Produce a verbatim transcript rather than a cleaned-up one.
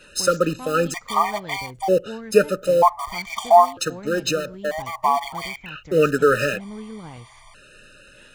somebody finds it difficult to bridge up onto their head.